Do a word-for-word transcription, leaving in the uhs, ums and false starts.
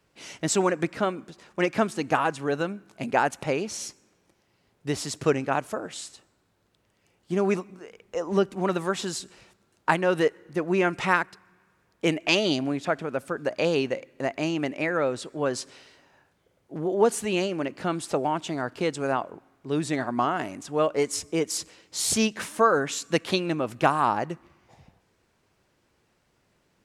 And so when it becomes, when it comes to God's rhythm and God's pace, this is putting God first. You know, we it looked one of the verses I know that that we unpacked in aim when we talked about the the A, the, the aim and arrows was what's the aim when it comes to launching our kids without losing our minds? Well, it's it's seek first the kingdom of God